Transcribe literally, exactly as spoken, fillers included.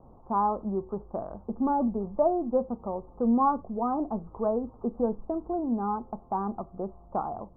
style you prefer. It might be very difficult to mark wine as great if you're simply not a fan of this style.